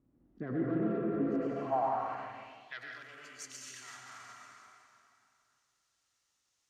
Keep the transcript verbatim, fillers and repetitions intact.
Everybody, please calm. Everybody, please calm.